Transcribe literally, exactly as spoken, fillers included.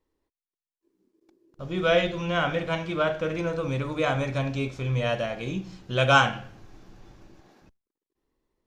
अभी भाई तुमने आमिर खान की बात कर दी ना, तो मेरे को भी आमिर खान की एक फिल्म याद आ गई, लगान।